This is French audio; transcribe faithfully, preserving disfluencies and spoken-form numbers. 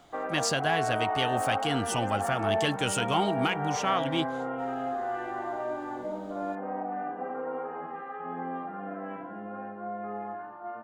Mercedes avec Pierrot Fakin, ça, on va le faire dans quelques secondes. Marc Bouchard, lui...